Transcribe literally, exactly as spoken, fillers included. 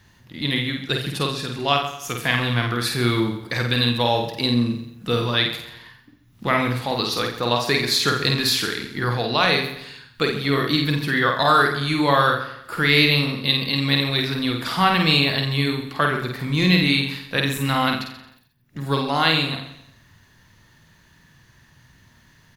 you know, you like you've told us, you have lots of family members who have been involved in the, like, what I'm going to call this, like the Las Vegas Strip industry your whole life, but you're, even through your art, you are creating in, in many ways a new economy, a new part of the community that is not relying